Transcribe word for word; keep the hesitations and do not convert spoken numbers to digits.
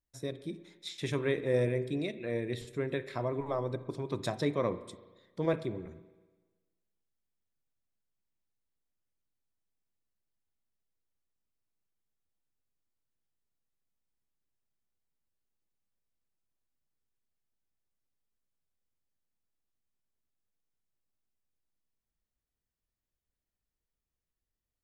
আছে আর কি, সেসব র্যাঙ্কিং এর রেস্টুরেন্টের খাবারগুলো আমাদের প্রথমত যাচাই করা উচিত। তোমার কি মনে হয়?